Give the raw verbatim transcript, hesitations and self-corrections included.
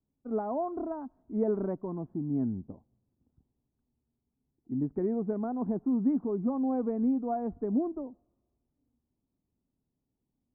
la honra y el reconocimiento. Y mis queridos hermanos, Jesús dijo, yo no he venido a este mundo